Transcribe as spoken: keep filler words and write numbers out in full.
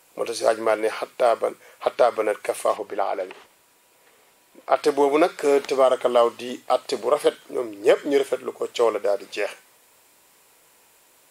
moo tax si ajmal ne xataa ban xataa banat kafaahu bil alami atte boobu nag tabaarakallaahu di atte bu rafet ñoom ñëpp ñu rafetlu ko coow la daal di jeex